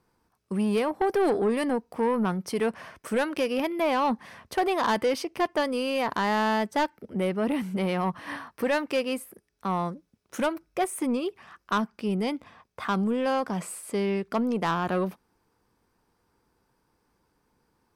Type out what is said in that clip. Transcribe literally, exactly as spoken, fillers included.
위에 호두 올려놓고 망치로 부럼깨기 했네요. 초딩 아들 시켰더니 아작 내버렸네요. 부럼깨기 어 부럼 깼으니 악귀는 다 물러갔을 겁니다. 라고